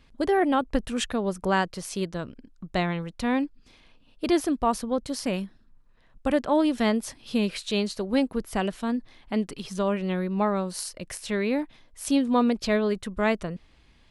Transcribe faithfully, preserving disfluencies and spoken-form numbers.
Whether or not Petrushka was glad to see the Baron return, it is impossible to say. But at all events, he exchanged a wink with Selifan, and his ordinary morose exterior seemed momentarily to brighten.